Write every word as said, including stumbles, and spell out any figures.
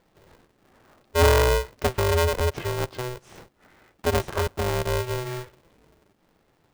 divine intelligence that is operating